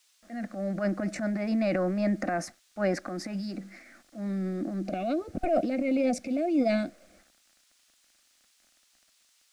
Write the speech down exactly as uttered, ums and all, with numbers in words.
tener como un buen colchón de dinero mientras puedes conseguir un, un trabajo, pero la realidad es que la vida